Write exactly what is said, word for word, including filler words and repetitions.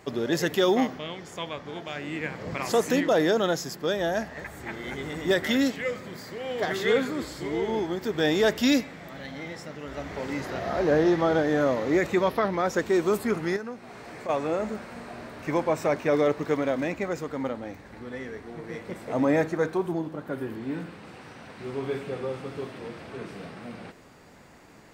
Esse aqui é o... Papão de Salvador, Bahia, Brasil. Só tem baiano nessa Espanha, é? Sim. E aqui? Caxias do Sul. Caxias do Sul, muito bem. E aqui? Maranhense, naturalizado paulista. Olha aí, Maranhão. E aqui uma farmácia, aqui é Ivan Firmino falando. Que vou passar aqui agora pro cameraman. Quem vai ser o cameraman? Segurei, velho, que eu vou ver aqui. Amanhã aqui vai todo mundo pra academia. Eu vou ver aqui agora quanto eu tô.